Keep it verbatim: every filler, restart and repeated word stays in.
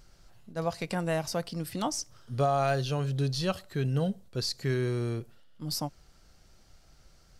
d'avoir quelqu'un derrière soi qui nous finance? Bah, j'ai envie de dire que non, parce que... Mon sang.